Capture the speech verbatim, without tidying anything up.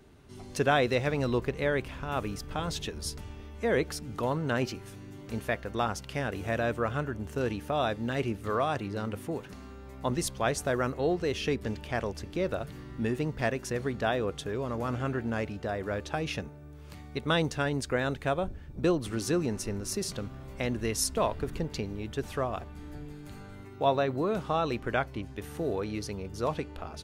Today they're having a look at Eric Harvey's pastures. Eric's gone native. In fact, at last count he had over one hundred thirty-five native varieties underfoot. On this place they run all their sheep and cattle together, moving paddocks every day or two on a one hundred eighty day rotation. It maintains ground cover, builds resilience in the system, and their stock have continued to thrive. While they were highly productive before using exotic pastures,